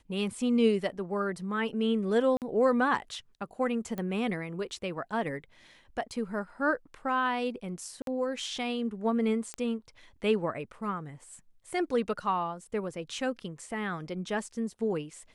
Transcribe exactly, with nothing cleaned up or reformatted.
Nancy knew that the words might mean little or much, according to the manner in which they were uttered, but to her hurt pride and sore-shamed woman instinct, they were a promise. Simply because there was a choking sound in Justin's voice